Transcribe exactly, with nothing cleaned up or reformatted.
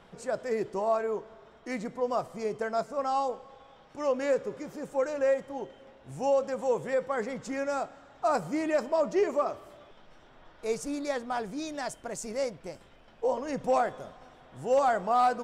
a território e diplomacia internacional, prometo que, se for eleito, vou devolver para a Argentina as Ilhas Maldivas. As Ilhas Malvinas, presidente. Oh, não importa. Vou armado